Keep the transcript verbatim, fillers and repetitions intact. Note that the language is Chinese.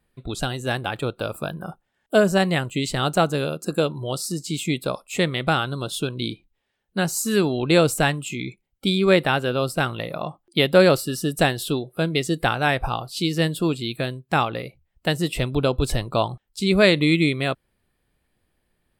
补上一支安打就得分了。二三两局想要照这个这个模式继续走，却没办法那么顺利。那四五六三局第一位打者都上垒哦，也都有实施战术，分别是打带跑、牺牲触击跟盗垒，但是全部都不成功，机会屡屡没有。